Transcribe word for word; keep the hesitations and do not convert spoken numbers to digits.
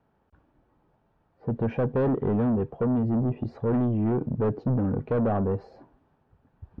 Cette chapelle est l'un des premiers édifices religieux bâtis dans le Cabardès.